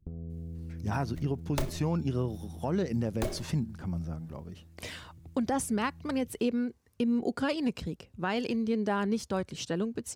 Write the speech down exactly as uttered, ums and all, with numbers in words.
Ja, also ihre Position, ihre Rolle in der Welt zu finden, kann man sagen, glaube ich. Und das merkt man jetzt eben im Ukraine-Krieg, weil Indien da nicht deutlich Stellung bezieht.